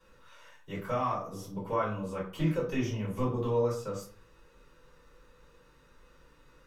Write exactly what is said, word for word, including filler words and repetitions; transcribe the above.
яка буквально за кілька тижнів вибудувалася